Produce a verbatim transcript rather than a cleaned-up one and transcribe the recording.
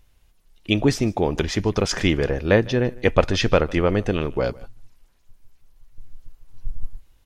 In questi incontri si potrà scrivere, leggere e partecipare attivamente nel web.